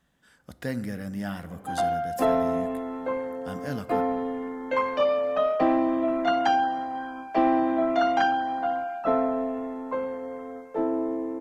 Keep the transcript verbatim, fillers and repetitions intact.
A tengeren járva közeledett feléjük, ám elakadt.